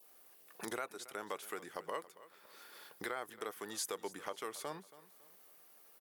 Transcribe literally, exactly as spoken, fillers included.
Gra też trębacz Freddie Hubbard, gra wibrafonista Bobby Hutcherson,